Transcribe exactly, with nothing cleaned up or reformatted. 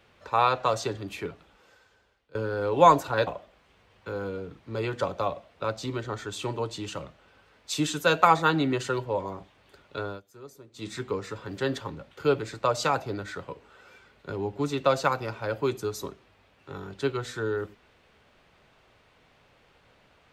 他到县城去了。呃，旺财，呃，没有找到，那基本上是凶多吉少了。其实，在大山里面生活啊，呃，折损几只狗是很正常的，特别是到夏天的时候，呃，我估计到夏天还会折损，嗯、呃，这个是。